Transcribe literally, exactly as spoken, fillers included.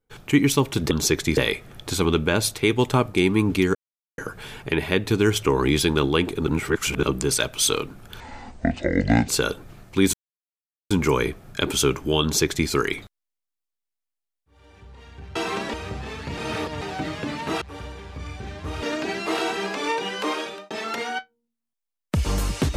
Treat yourself to Den sixty today to some of the best tabletop gaming gear and head to their store using the link in the description of this episode. That's all that said, please enjoy episode one sixty-three.